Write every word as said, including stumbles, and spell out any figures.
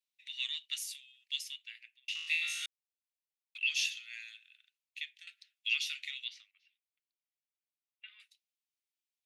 بهارات بس وبصل، احنا بنحط عشر كبده وعشرة كيلو بصل مثلا.